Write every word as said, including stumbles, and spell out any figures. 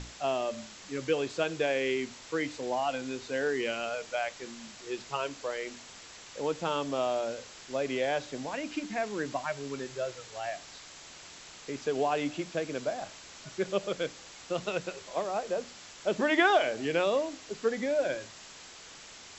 Um, you know, Billy Sunday preached a lot in this area back in his time frame. And one time, uh, a lady asked him, "Why do you keep having revival when it doesn't last?" He said, "Why do you keep taking a bath?" All right, that's that's pretty good, you know? That's pretty good.